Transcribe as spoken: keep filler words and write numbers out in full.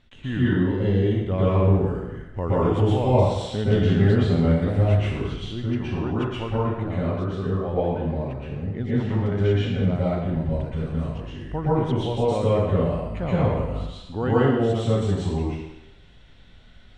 Q A dot org. Particles Plus, engineers and manufacturers, feature rich particle counters, air quality monitoring, instrumentation, and vacuum pump technology. Particles Plus dot com. Count on us. Grey Wolf Sensing Solutions.